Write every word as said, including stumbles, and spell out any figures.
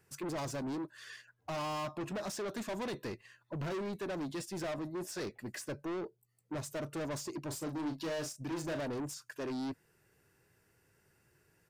zázemím. A pojďme asi na ty favority. Obhajují teda vítězství závodníci Quickstepu, nastartuje vlastně i poslední vítěz Dries Devenins, který